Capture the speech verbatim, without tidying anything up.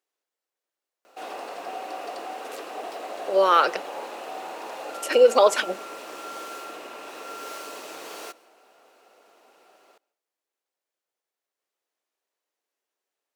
哇，真的超长。